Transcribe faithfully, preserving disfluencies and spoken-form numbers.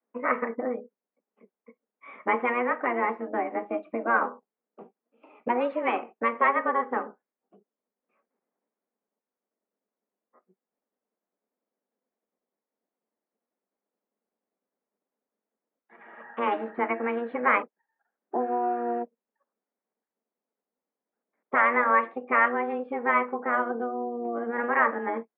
Vai ser a mesma coisa, eu acho, os dois. Vai ser tipo igual. Mas a gente vê. Mas faz a cotação. É, a gente precisa ver como a gente vai. Um... Tá, não, acho que carro a gente vai com o carro do, do meu namorado, né?